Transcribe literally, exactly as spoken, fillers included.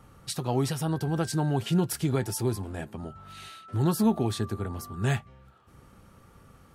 とかお医者さんの友達のもう火のつき具合ってすごいですもんね。やっぱもうものすごく教えてくれますもんね。